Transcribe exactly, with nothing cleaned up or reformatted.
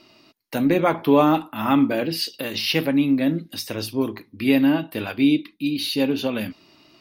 També va actuar a Anvers, Scheveningen, Estrasburg, Viena, Tel Aviv i Jerusalem.